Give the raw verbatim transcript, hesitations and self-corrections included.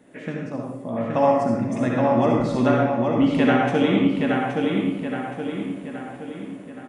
of uh, talks and things like that work, so that we can actually, we can actually, can actually, can actually.